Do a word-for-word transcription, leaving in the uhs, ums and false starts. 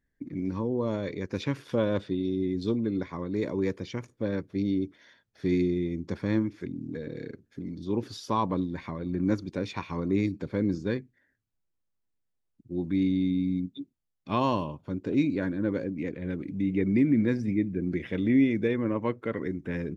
إن هو يتشفّى في ذُل اللي حواليه أو يتشفّى في في أنت فاهم، في ال في الظروف الصعبة اللي حوا اللي الناس بتعيشها حواليه، أنت فاهم إزاي؟ وبي آه، فأنت إيه يعني أنا ب يعني أنا ب بيجنّني الناس دي جدًا، بيخلّيني دايمًا أفكّر أنت